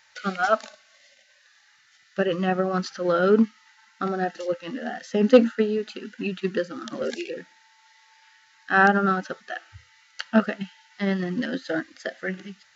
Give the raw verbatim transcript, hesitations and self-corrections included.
come up, but it never wants to load. I'm going to have to look into that. Same thing for YouTube. YouTube doesn't want to load either. I don't know what's up with that. Okay, and then those aren't set for anything.